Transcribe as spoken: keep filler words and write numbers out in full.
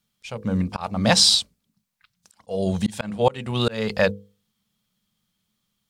workshop med min partner Mads, og vi fandt hurtigt ud af, at